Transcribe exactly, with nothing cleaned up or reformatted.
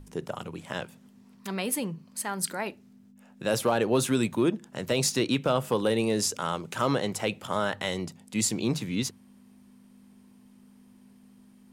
the data we have. Amazing. Sounds great. That's right. It was really good. And thanks to I P A for letting us um, come and take part and do some interviews.